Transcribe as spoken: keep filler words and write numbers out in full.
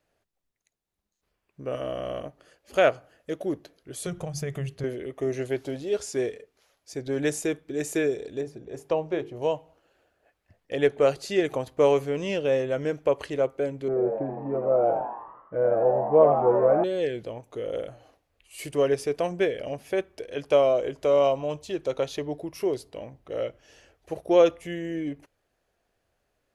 Ben, frère, écoute, le seul conseil que je te- que je vais te dire, c'est, c'est de laisser, laisser, laisser, laisser tomber, tu vois. Elle est partie, elle compte pas revenir, et elle a même pas pris la peine de te dire euh, euh, au revoir, je dois y aller, donc euh, tu dois laisser tomber. En fait, elle t'a, elle t'a menti, elle t'a caché beaucoup de choses, donc euh, pourquoi tu,